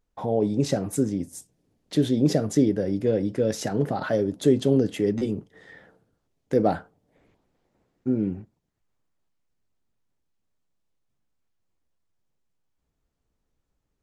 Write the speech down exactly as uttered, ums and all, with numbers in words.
然后影响自己，就是影响自己的一个一个想法，还有最终的决定，对吧？嗯，